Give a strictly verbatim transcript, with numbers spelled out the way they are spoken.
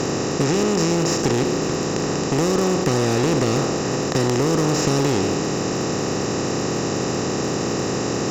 Rinjing Street, Lorong Paya Lebar, and Lorong Saleh.